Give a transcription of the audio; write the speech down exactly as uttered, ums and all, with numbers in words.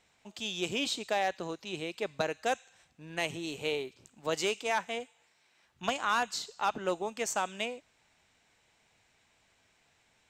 की यही शिकायत होती है कि बरकत नहीं है। वजह क्या है? मैं आज आप लोगों के सामने